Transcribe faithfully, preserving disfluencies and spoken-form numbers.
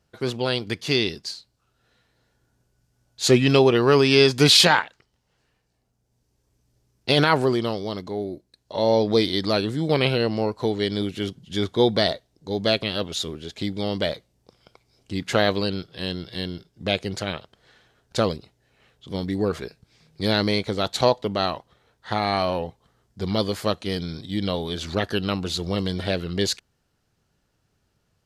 Let's blame the kids. So you know what it really is? The shot. And I really don't want to go all the way. Like, if you want to hear more COVID news, just just go back. Go back in episodes. Just keep going back. Keep traveling and, and back in time. I'm telling you. It's going to be worth it. You know what I mean? Because I talked about how the motherfucking, you know, is record numbers of women having miscarriages.